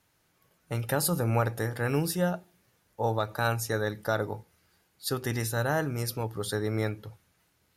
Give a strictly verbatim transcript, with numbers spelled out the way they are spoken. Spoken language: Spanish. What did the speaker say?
En caso de muerte, renuncia o vacancia del cargo, se utilizará el mismo procedimiento.